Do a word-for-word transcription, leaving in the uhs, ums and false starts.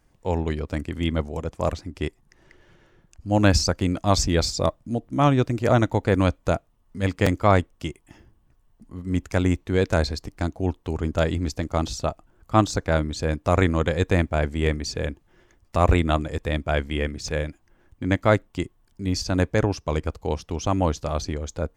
ollut jotenkin viime vuodet varsinkin monessakin asiassa, mutta mä oon jotenkin aina kokenut, että melkein kaikki, mitkä liittyy etäisestikään kulttuuriin tai ihmisten kanssa kanssakäymiseen, tarinoiden eteenpäin viemiseen, tarinan eteenpäin viemiseen, niin ne kaikki, niissä ne peruspalikat koostuu samoista asioista, että